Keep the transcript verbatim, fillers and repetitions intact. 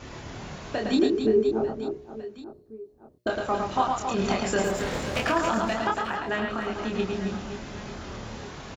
But from ports in Texas across on better pipeline connectivity.